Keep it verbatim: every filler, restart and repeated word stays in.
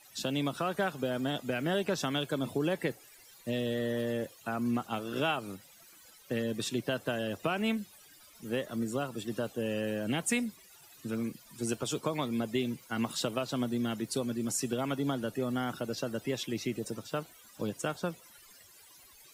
שנים אחר כך, באמר... באמריקה, שאמריקה מחולקת, אה, המערב אה, בשליטת היפנים, והמזרח בשליטת אה, הנאצים, ו... וזה פשוט, קודם כל מדהים, המחשבה שם מדהימה, הביצוע מדהים, הסדרה מדהימה, לדעתי עונה חדשה, לדעתי השלישית יצאת עכשיו, או יצא עכשיו,